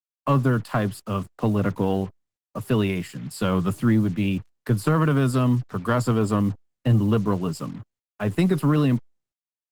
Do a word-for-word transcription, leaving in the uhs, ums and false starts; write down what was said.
other types of political affiliation. So the three would be conservatism, progressivism, and liberalism. I think it's really important